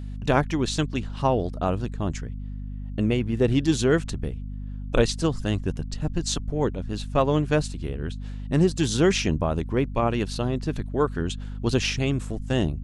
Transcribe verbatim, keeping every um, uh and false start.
The doctor was simply howled out of the country, and maybe that he deserved to be. But I still think that the tepid support of his fellow investigators and his desertion by the great body of scientific workers was a shameful thing.